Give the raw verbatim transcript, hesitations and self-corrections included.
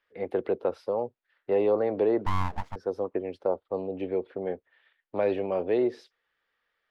a interpretação, e aí eu lembrei da sensação que a gente estava falando de ver o filme mais de uma vez,